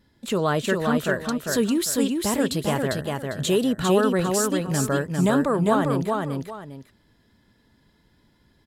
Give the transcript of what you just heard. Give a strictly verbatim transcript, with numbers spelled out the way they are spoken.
Visualize your comfort, comfort, so you sleep, so you better, sleep together. better together. J D Power, J D Power ranks Sleep Number number one in